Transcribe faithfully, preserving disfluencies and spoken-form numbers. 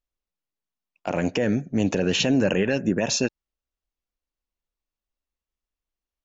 Arrenquem mentre deixem darrere diverses